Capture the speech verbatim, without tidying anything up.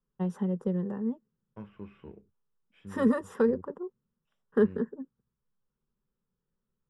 愛されてるんだね。あ、そうそう。死んだそういうこと。うん。